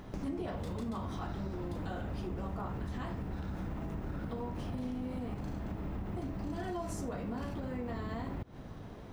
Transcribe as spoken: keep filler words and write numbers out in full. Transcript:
งั้นเดี๋ยวหมอขอดูเอ่อผิวเราก่อนนะคะโอเคหน้าเราสวยมากเลยนะ